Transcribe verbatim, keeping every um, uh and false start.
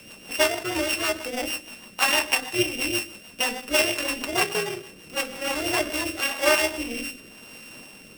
Social resources are activities that play an important role in or activities